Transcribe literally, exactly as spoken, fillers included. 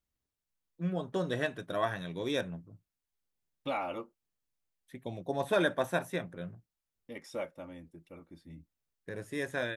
un montón de gente trabaja en el gobierno, pues. Claro, Sí, como, como suele pasar siempre, ¿no? exactamente, claro que sí. Pero sí, esa,